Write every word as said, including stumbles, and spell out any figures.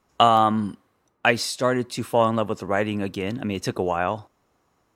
Um, I started to fall in love with writing again. I mean, it took a while.